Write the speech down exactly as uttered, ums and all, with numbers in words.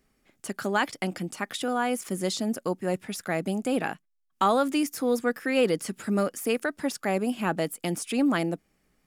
to collect and contextualize physicians' opioid prescribing data. All of these tools were created to promote safer prescribing habits and streamline the